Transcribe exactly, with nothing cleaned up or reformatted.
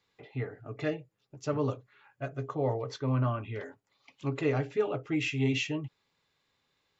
here, okay? Let's have a look at the core, what's going on here. Okay, I feel appreciation.